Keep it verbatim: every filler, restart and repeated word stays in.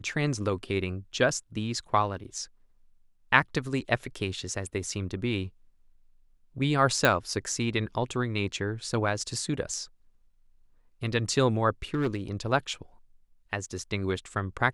translocating just these qualities. Actively efficacious as they seem to be, we ourselves succeed in altering nature so as to suit us. And until more purely intellectual, as distinguished from practical,